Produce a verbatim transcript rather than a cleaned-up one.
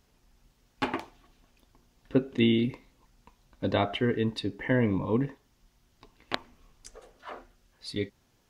put the adapter into pairing mode. So you